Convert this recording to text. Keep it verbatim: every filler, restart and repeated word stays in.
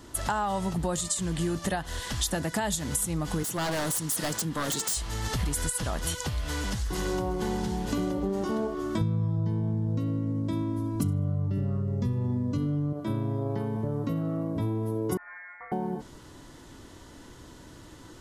A ovog božićnog jutra, šta da kažem svima koji slave osim srećan Božić. Hristos se rodi.